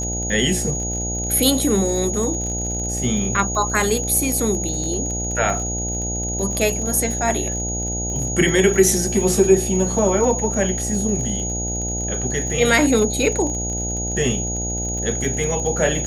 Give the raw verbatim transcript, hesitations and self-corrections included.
É isso? Fim de mundo, Sim. apocalipse zumbi, Tá. o que é que você faria? Primeiro eu preciso que você defina qual é o apocalipse zumbi. É porque tem. Tem mais de um tipo? Tem. É porque tem um apocalipse